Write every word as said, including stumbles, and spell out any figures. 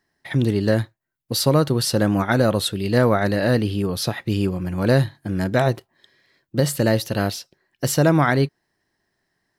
الحمد لله والصلاة والسلام على Rasulillah wa ala alihi wa sahbihi wa man walah, amma ba'd. Beste luisteraars, assalamu alaikum